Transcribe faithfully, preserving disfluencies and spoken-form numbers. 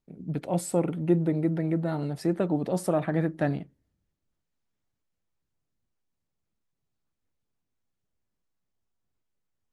بتأثر جدا جدا جدا على نفسيتك، وبتأثر على الحاجات التانية.